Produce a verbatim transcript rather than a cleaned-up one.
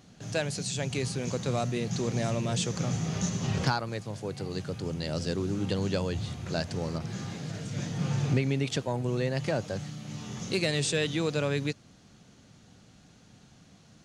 Természetesen készülünk a további turnéállomásokra. Három hétben folytatódik a turné, azért ugyanúgy, ahogy lett volna. Még mindig csak angolul énekeltek? Igen, és egy jó darabig